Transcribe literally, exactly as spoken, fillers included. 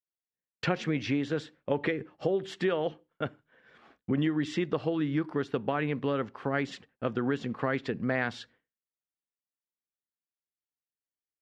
Touch me, Jesus. Okay, hold still. When you receive the Holy Eucharist, the body and blood of Christ, of the risen Christ at Mass,